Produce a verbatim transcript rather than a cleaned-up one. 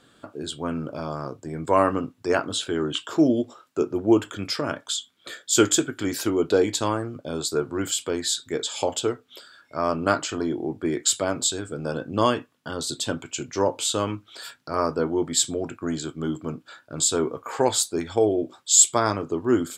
is when uh, the environment, the atmosphere is cool, that the wood contracts. So typically through a daytime, as the roof space gets hotter, uh, naturally it will be expansive, and then at night, as the temperature drops some, uh, there will be small degrees of movement, and so across the whole span of the roof